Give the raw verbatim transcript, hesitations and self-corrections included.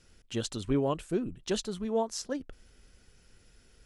just as we want food, just as we want sleep.